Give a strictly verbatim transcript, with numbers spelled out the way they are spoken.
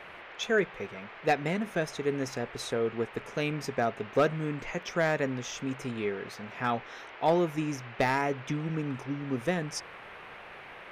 cherry-picking that manifested in this episode with the claims about the Blood Moon Tetrad and the Shemitah years, and how all of these bad doom and gloom events